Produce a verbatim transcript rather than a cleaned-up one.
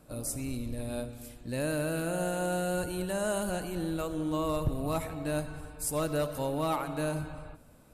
أصيلا لا إله إلا الله وحده صدق وعده